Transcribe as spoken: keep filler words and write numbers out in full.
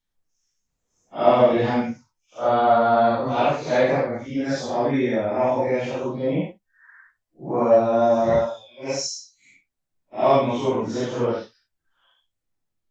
اه ريهام. فكنت عرفت ساعتها كان في ناس صحابي راحوا كده شافوا الدنيا وناس. اه المنصورة بالذات دلوقتي.